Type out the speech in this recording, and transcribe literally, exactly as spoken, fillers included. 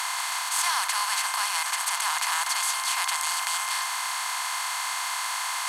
西澳州卫生官员正在调查最新确诊的一名